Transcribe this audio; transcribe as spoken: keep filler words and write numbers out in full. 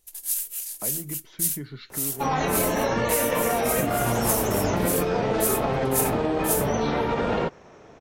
Einige psychische Störungen.